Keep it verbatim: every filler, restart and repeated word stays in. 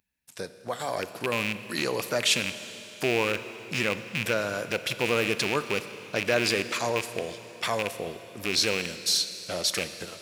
that, wow, I've grown real affection for, you know, the, the people that I get to work with. Like that is a powerful, powerful resilience uh, strength.